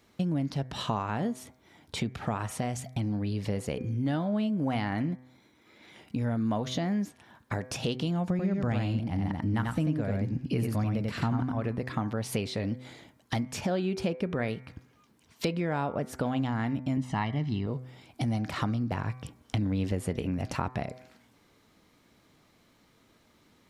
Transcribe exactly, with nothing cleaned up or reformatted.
knowing when to pause, to process and revisit, knowing when your emotions are taking over your, your brain, brain and that nothing good is, is going, going to come out of the conversation until you take a break, figure out what's going on inside of you, and then coming back and revisiting the topic.